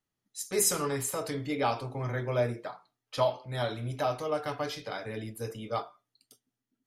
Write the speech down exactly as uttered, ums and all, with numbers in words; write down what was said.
Spesso non è stato impiegato con regolarità, ciò ne ha limitato la capacità realizzativa.